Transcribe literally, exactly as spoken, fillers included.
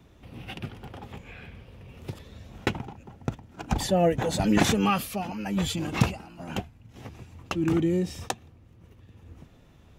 Sorry, because I'm using my phone, I'm not using a camera to do this.